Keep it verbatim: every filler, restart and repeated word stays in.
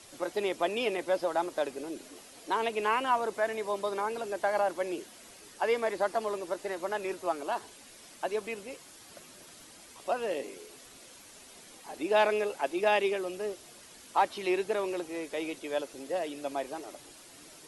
பிரச்சனையை பண்ணி என்னை பேச விடாமல் தடுக்கணும்னு. நாளைக்கு நானும் அவர் பேரணி போகும்போது நாங்களும் இங்கே தகராறு பண்ணி அதே மாதிரி சட்டம் ஒழுங்கு பிரச்சனை பண்ணால் நிறுத்துவாங்களா? அது எப்படி இருக்கு? அப்போ அது அதிகாரங்கள் அதிகாரிகள் வந்து ஆட்சியில் இருக்கிறவங்களுக்கு கைகட்டி வேலை செஞ்சால் இந்த மாதிரி தான் நடக்கும்.